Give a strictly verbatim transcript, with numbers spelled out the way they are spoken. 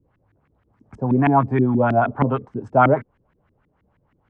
So we now do uh, a product that's direct